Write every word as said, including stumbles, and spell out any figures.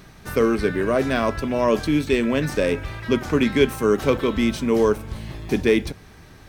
Thursday. But right now, tomorrow, Tuesday, and Wednesday look pretty good for Cocoa Beach North to Daytona.